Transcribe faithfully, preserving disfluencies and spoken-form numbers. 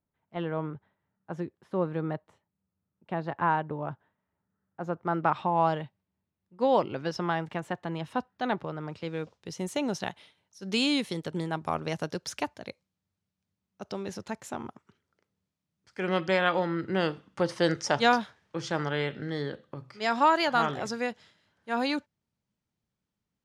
Eller om alltså, sovrummet kanske är då alltså att man bara har golv som man kan sätta ner fötterna på när man kliver upp ur sin säng och sådär. Så det är ju fint att mina barn vet att uppskatta det. Att de är så tacksamma. Ska du möblera om nu på ett fint sätt? Ja. Och känna dig ny och men jag har redan, alltså vi, jag har gjort